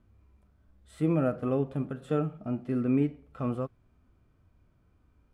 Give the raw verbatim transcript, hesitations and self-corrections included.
Simmer at a low temperature until the meat comes up.